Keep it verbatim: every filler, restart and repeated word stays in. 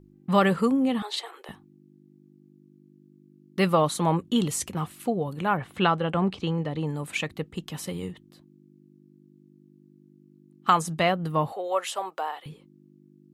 Var det hunger han kände? Det var som om ilskna fåglar fladdrade omkring där inne och försökte picka sig ut. Hans bädd var hård som berg.